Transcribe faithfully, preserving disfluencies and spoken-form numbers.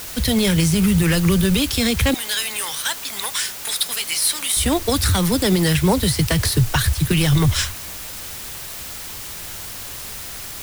Soutenir les élus de l'Agglo de B qui réclament une réunion rapidement pour trouver des solutions aux travaux d'aménagement de cet axe particulièrement